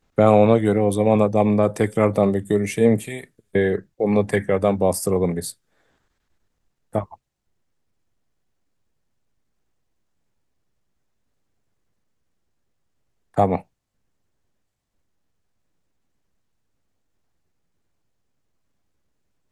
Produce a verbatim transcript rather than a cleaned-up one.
Ben ona göre o zaman adamla tekrardan bir görüşeyim ki e, onunla tekrardan bastıralım biz. Tamam. Tamam.